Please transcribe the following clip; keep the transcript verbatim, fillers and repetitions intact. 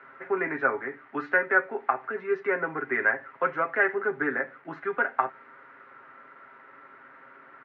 iPhone लेने जाओगे उस टाइम पे आपको आपका जीएसटी नंबर देना है और जो आपके आईफोन का बिल है उसके ऊपर आप